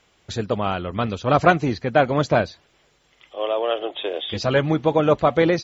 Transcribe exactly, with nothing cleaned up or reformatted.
Pues él toma los mandos. Hola Francis, ¿qué tal? ¿Cómo estás? Hola, buenas noches. Que sales muy poco en los papeles